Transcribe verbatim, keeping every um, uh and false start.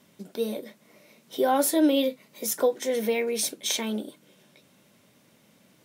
big. He also made his sculptures very shiny.